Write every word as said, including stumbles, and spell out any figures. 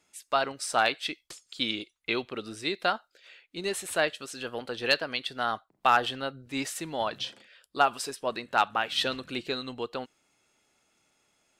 para um site que eu produzi, tá? E nesse site vocês já vão estar diretamente na página desse mod. Lá vocês podem estar baixando, clicando no botão